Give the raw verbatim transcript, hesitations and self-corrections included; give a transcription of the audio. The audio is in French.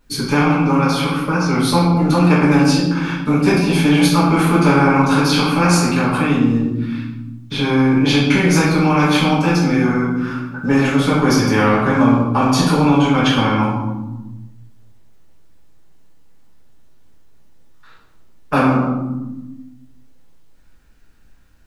se termine dans la surface, il me semble, il me semble qu'il y a pénalty. Donc peut-être qu'il fait juste un peu faute à l'entrée de surface et qu'après, il... je j'ai plus exactement l'action en tête, mais, euh, mais je me souviens que ouais, c'était euh, quand même un, un petit tournant du match quand même, hein. Ah,